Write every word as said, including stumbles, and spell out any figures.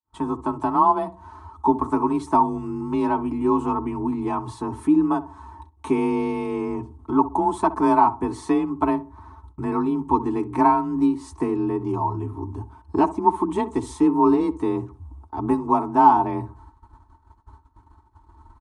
centottantanove, con protagonista un meraviglioso Robin Williams, film che lo consacrerà per sempre nell'Olimpo delle grandi stelle di Hollywood. L'attimo fuggente, se volete a ben guardare,